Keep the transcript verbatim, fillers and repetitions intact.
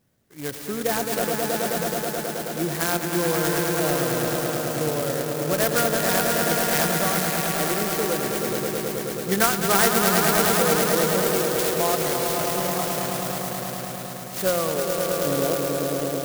Your food apps, you have your, uh, your whatever other apps, like Amazon, everything's delivered. You're not driving in the car, you're literally logging on. So,